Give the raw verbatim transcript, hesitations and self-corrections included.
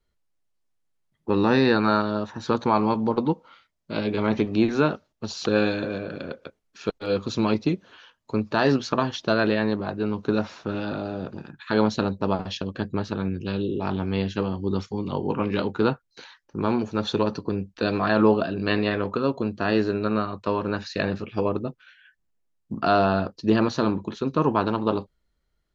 والله انا في حسابات معلومات برضو، آه، جامعة الجيزة، بس آه، في قسم اي تي. كنت عايز بصراحة اشتغل يعني بعدين وكده في آه، حاجة مثلا تبع الشبكات، مثلا اللي هي العالمية شبه فودافون او اورنج او كده. تمام. وفي نفس الوقت كنت معايا لغة ألمان يعني وكده، وكنت عايز ان انا اطور نفسي يعني في الحوار ده. أبقى ابتديها مثلا بكول سنتر، وبعدين افضل